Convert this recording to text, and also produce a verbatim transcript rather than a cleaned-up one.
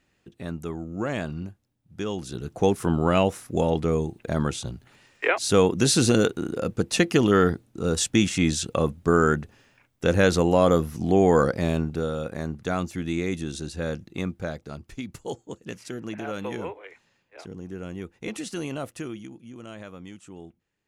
and the wren builds it. A quote from Ralph Waldo Emerson. Yep. So this is a, a particular uh, species of bird that has a lot of lore and uh, and down through the ages has had impact on people. And it certainly did Absolutely. on you. Yep. Certainly did on you. Interestingly enough, too, you you and I have a mutual